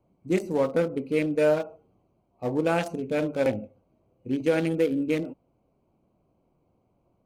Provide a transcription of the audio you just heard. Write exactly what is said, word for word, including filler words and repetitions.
This water became the Agulhas return current, rejoining the Indian